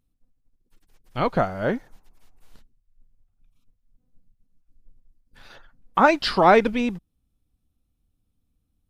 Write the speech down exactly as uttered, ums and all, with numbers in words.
Okay. I try to be